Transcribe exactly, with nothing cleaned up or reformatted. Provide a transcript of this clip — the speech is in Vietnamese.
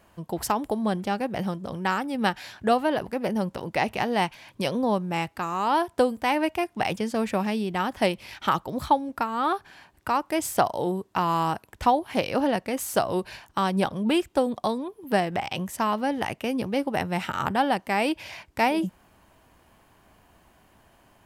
cuộc sống của mình cho cái bạn thần tượng đó. Nhưng mà đối với lại một cái bạn thần tượng, kể cả là những người mà có tương tác với các bạn trên social hay gì đó, thì họ cũng không có có cái sự uh, thấu hiểu hay là cái sự uh, nhận biết tương ứng về bạn so với lại cái nhận biết của bạn về họ. Đó là cái cái